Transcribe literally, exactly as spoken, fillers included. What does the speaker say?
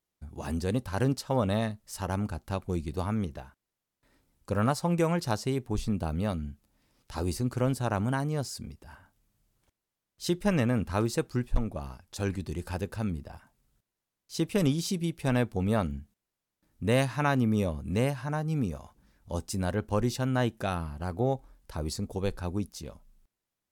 완전히 다른 차원의 사람 같아 보이기도 합니다. 그러나 성경을 자세히 보신다면 다윗은 그런 사람은 아니었습니다. 시편에는 다윗의 불평과 절규들이 가득합니다. 시편 이십이 편에 보면 내 하나님이여 내 하나님이여 어찌 나를 버리셨나이까 라고 다윗은 고백하고 있지요.